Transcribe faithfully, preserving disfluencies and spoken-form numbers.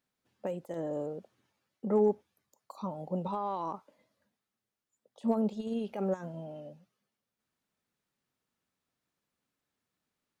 ไปเจอรูปของคุณพ่อ ช่วงที่กำลัง